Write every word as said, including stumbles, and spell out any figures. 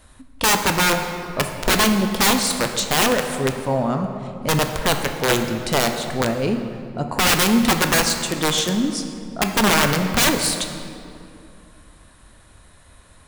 capable of putting the case for tariff reform in a perfectly detached way, according to the best traditions of the Morning Post.